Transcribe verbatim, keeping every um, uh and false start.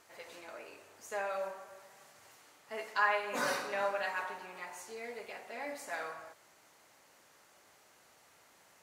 fifteen oh eight. So I, I know what I have to do next year to get there. So